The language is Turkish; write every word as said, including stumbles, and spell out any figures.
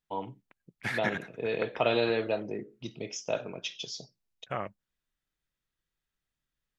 Tamam. Ben e, paralel evrende gitmek isterdim açıkçası. Tamam.